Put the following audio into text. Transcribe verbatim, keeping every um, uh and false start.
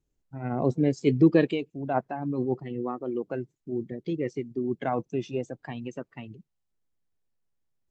हाँ, उसमें सिद्धू करके एक फूड आता है, हम लोग वो खाएंगे, वहाँ का लोकल फूड है, ठीक है, सिद्धू ट्राउट फिश ये सब खाएंगे, सब खाएंगे।